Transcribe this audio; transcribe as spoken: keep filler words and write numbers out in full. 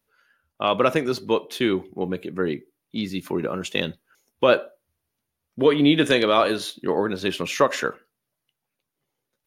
Uh, but I think this book, too, will make it very easy for you to understand. But what you need to think about is your organizational structure.